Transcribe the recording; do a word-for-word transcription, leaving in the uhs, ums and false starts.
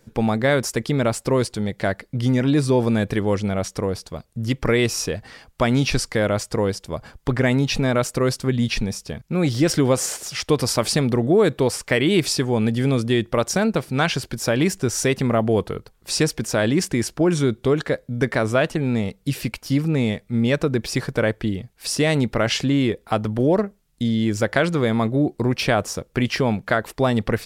помогают с такими расстройствами, как генерализованное тревожное расстройство, депрессия, паническое расстройство, пограничное расстройство личности. Ну, если у вас что-то совсем другое, то, скорее всего, на девяносто девять процентов наши специалисты с этим работают. Все специалисты используют только доказательные, эффективные методы психотерапии. Все они прошли отбор, и за каждого я могу ручаться. Причем как в плане профессионального,